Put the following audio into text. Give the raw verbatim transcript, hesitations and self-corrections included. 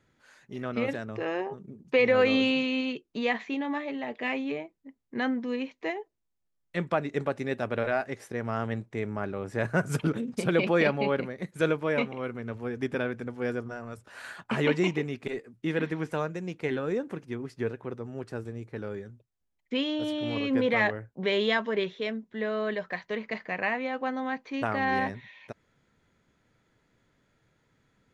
Y no, no, o sea, no, ¿cierto? no, no Pero lo... y, y así nomás en la calle, ¿no anduviste? En, pani- en patineta, pero era extremadamente malo, o sea, solo, solo podía moverme, solo podía moverme, no podía, literalmente no podía hacer nada más. Ay, oye, ¿y de Nickel, y pero te gustaban de Nickelodeon? Porque yo, uy, yo recuerdo muchas de Nickelodeon, así como Sí, Rocket mira, Power. veía por ejemplo Los Castores Cascarrabia cuando más chica, También.